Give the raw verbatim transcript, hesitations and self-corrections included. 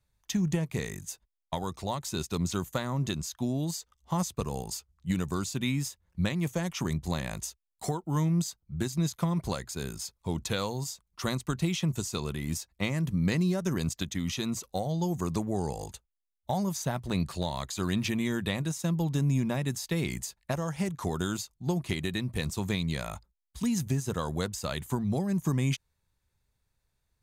Two decades. Our clock systems are found in schools, hospitals, universities, manufacturing plants, courtrooms, business complexes, hotels, transportation facilities, and many other institutions all over the world. All of Sapling clocks are engineered and assembled in the United States at our headquarters located in Pennsylvania. Please visit our website for more information.